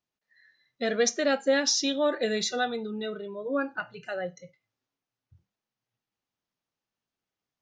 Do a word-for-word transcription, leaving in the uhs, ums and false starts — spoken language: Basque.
Erbesteratzea zigor edo isolamendu neurri moduan aplika daiteke.